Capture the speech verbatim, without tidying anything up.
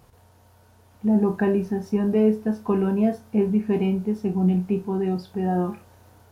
La localización de estas colonias es diferente según el tipo de hospedador.